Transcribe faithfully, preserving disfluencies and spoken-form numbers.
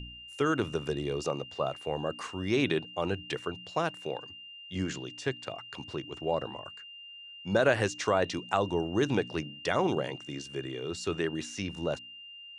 third of the videos on the platform are created on a different platform, usually TikTok, complete with watermark. Meta has tried to algorithmically downrank these videos so they receive less